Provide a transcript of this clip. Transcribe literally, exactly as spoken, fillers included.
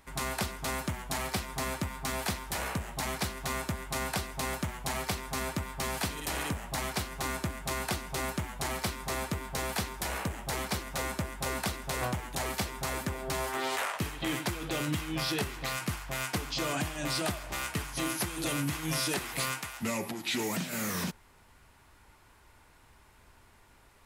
Put your hands up if you feel the music. Now put your hands.